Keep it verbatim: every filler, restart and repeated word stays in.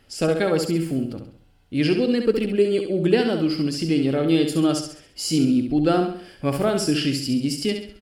сорока восьми фунтов. Ежегодное потребление угля на душу населения равняется у нас семи пудам, во Франции шестидесяти,